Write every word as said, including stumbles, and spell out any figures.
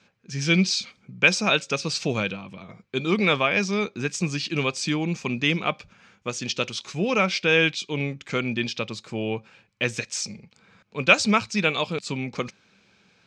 Sie sind besser als das, was vorher da war. In irgendeiner Weise setzen sich Innovationen von dem ab, was den Status quo darstellt und können den Status quo ersetzen. Und das macht sie dann auch zum Konflikt.